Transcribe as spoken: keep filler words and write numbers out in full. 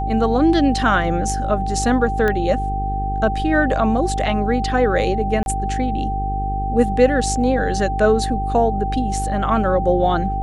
In the London Times of December thirtieth appeared a most angry tirade against the treaty, with bitter sneers at those who called the peace an honorable one.